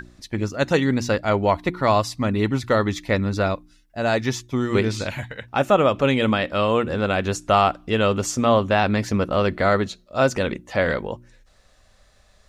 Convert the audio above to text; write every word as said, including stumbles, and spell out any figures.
It's because I thought you were going to say, I walked across, my neighbor's garbage can was out, and I just threw Wait, it in there. I thought about putting it in my own, and then I just thought, you know, the smell of that mixing with other garbage, oh, that's going to be terrible.